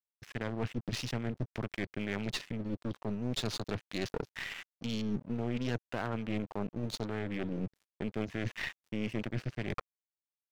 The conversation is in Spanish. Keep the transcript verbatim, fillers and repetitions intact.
hacer algo así precisamente porque tendría mucha similitud con muchas otras piezas y no iría tan bien con un solo de violín. Entonces sí, siento que eso sería